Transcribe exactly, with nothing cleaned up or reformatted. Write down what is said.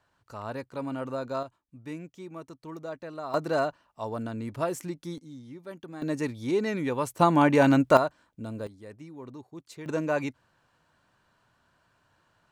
ಕಾರ್ಯಕ್ರಮ ನಡ್ದಾಗ ಬೆಂಕಿ ಮತ್ ತುಳ್ದಾಟೆಲ್ಲಾ ಆದ್ರ ಅವನ್ನ ನಿಭಾಯ್ಸ್ಲಿಕ್ಕಿ ಈ ಈವೆಂಟ್ ಮ್ಯಾನೆಜರ್ ಏನೇನ್ ವ್ಯವಸ್ಥಾ ಮಾಡ್ಯಾನಂತ ನಂಗ ಯದಿ ವಡದು ಹುಚ್ಚ್ ಹಿಡದಂಗಾಗಿತ್ತು.